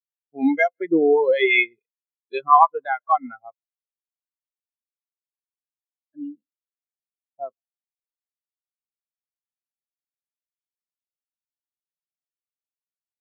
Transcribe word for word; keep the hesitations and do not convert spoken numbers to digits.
ผมแวบไปดูไอ้ The House of the Dragon นะครับอันนี้ครับ